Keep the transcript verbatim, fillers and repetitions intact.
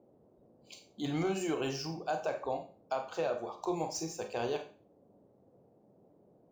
Il mesure et joue attaquant après avoir commencé sa carrière.